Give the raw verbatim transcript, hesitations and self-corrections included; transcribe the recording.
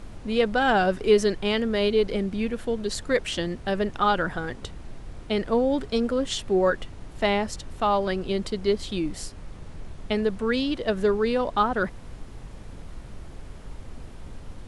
The above is an animated and beautiful description of an otter hunt, an old English sport fast falling into disuse, and the breed of the real otter